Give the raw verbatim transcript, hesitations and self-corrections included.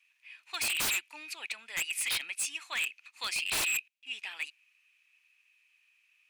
或许是工作中的一次什么机会，或许是遇到了